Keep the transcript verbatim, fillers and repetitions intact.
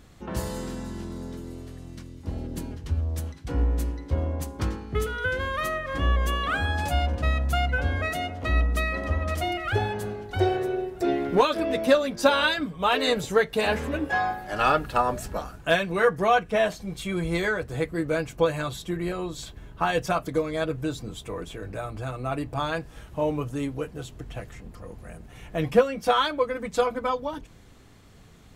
Welcome to Killing Time. My name's Rick Cashman. And I'm Tom Spahn. And we're broadcasting to you here at the Hickory Bench Playhouse Studios, high atop the going out of business stores here in downtown Knotty Pine, home of the Witness Protection Program. And Killing Time, we're going to be talking about what?